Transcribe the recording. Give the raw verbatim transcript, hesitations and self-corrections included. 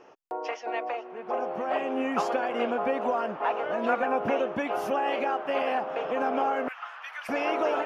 We've got a brand new stadium, a big one, and they're going to put a big flag up there in a moment because the Eagle